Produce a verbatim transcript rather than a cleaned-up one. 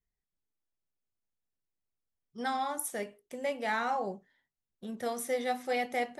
Nossa, que legal! Então você já foi até